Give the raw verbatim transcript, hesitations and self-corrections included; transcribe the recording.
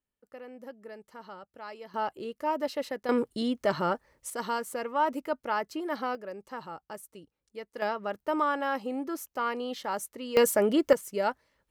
मकरन्धग्रन्थः प्रायः एकादशशतं ई तः सः सर्वाधिकप्राचीनः ग्रन्थः अस्ति यत्र वर्तमान हिन्दुस्तानीशास्त्रीयसङ्गीतस्य